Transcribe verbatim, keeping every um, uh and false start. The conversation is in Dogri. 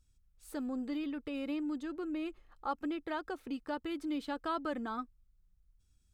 समुंदरी लुटेरें मूजब में अपने ट्रक अफ्रीका भेजने शा घाबरना आं।